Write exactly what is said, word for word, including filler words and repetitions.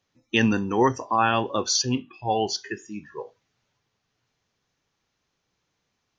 in the north aisle of Saint Paul's Cathedral.